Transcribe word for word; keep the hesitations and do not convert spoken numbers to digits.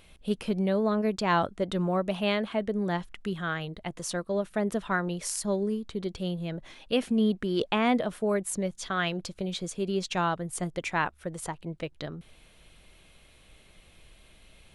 He could no longer doubt that De Morbihan had been left behind at the Circle of Friends of Harmony solely to detain him, if need be, and afford Smith time to finish his hideous job and set the trap for the second victim.